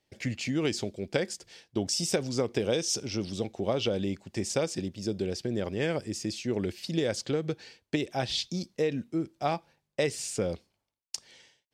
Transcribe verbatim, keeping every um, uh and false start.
culture et son contexte. Donc, si ça vous intéresse, je vous encourage à aller écouter ça. C'est l'épisode de la semaine dernière et c'est sur le Phileas Club, P H I L E A S.